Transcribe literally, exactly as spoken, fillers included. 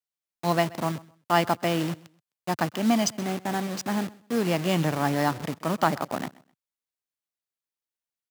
Ovetron, taikapeili ja kaikkein menestyneimpänä myös vähän tyyli- ja genrerajoja rikkonut aikakone.